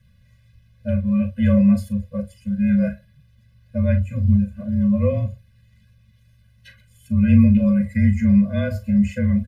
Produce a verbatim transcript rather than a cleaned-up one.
درباره قیامت صحبت شده و توجه می‌فرمایید. سوره مبارکه جمعه است که میشه